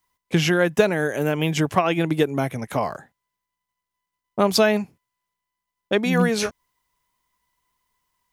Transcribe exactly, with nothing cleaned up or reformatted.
because you're at dinner, and that means you're probably going to be getting back in the car. You know what I'm saying? Maybe your reason.